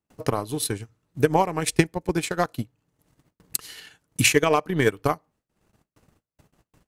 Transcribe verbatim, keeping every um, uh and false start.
atraso, ou seja, demora mais tempo para poder chegar aqui. E chega lá primeiro, tá?